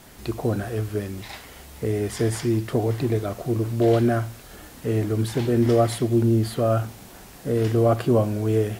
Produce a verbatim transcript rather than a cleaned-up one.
dikhona eveni eh sesithokotile kakhulu ukubona eh lo msebenzi lowasukunyiswa eh lowakhiwa nguye